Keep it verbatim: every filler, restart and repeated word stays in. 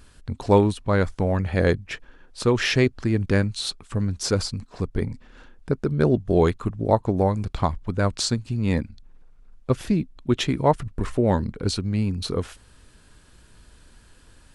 enclosed by a thorn hedge, so shapely and dense from incessant clipping that the mill boy could walk along the top without sinking in, a feat which he often performed as a means of